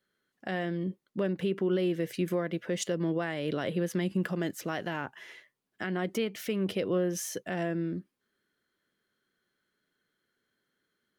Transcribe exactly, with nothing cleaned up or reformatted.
um, when people leave if you've already pushed them away. Like, he was making comments like that. And I did think it was... Um,